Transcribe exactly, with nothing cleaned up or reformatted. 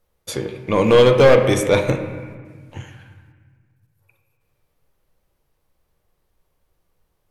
Sí. No, no, no te va a dar pista.